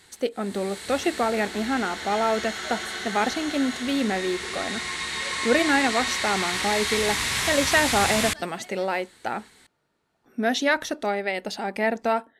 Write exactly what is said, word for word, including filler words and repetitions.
On tullut tosi paljon ihanaa palautetta ja varsinkin nyt viime viikkoina. Pyrin aina vastaamaan kaikille ja lisää saa ehdottomasti laittaa. Myös jaksotoiveita saa kertoa